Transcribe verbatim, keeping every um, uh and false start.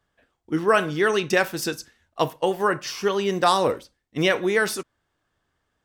We run yearly deficits of over a trillion dollars, and yet we are